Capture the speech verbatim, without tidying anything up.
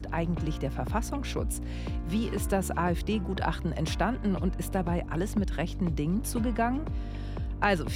eigentlich der Verfassungsschutz? Wie ist das AfD-Gutachten entstanden und ist dabei alles mit rechten Dingen zugegangen? Also